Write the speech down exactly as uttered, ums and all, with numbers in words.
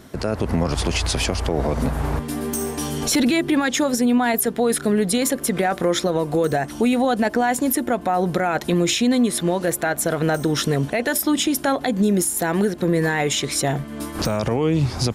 Да, тут может случиться все, что угодно. Сергей Примачев занимается поиском людей с октября прошлого года. У его одноклассницы пропал брат, и мужчина не смог остаться равнодушным. Этот случай стал одним из самых запоминающихся. Второй